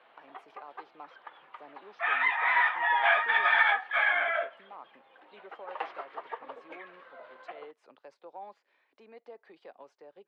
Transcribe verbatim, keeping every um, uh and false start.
einzigartig macht, seine Ursprünglichkeit, und dazu gehören auch die angeführten Marken, liebevoll gestaltete Pensionen oder Hotels und Restaurants, die mit der Küche aus der Region